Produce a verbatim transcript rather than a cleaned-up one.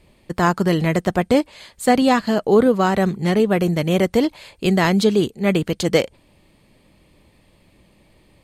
தாக்குதல் நடத்தப்பட்டு சரியாக ஒரு வாரம் நிறைவடைந்த நேரத்தில் இந்த அஞ்சலி நடைபெற்றது.